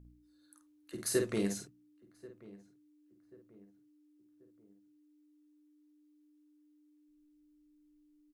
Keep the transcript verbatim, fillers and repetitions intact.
O que, que você pensa? O que, que você pensa? O que, que você pensa? O que, que você pensa?